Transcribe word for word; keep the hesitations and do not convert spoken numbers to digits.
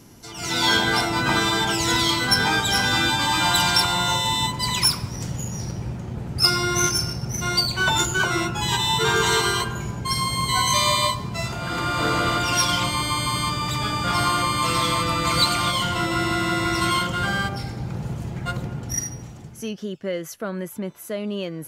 Zookeepers from the Smithsonian's